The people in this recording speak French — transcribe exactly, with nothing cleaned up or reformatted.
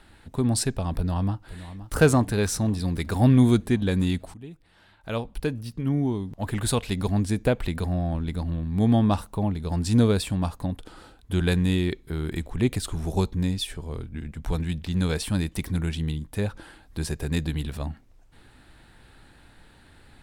Commencer par un panorama très intéressant, disons, des grandes nouveautés de l'année écoulée. Alors peut-être dites-nous euh, en quelque sorte les grandes étapes, les grands, les grands moments marquants, les grandes innovations marquantes de l'année euh, écoulée. Qu'est-ce que vous retenez sur, euh, du, du point de vue de l'innovation et des technologies militaires de cette année deux mille vingt ?